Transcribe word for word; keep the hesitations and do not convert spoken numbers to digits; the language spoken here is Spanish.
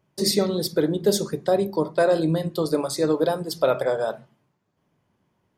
Esta posición les permite sujetar y cortar alimentos demasiado grandes para tragar.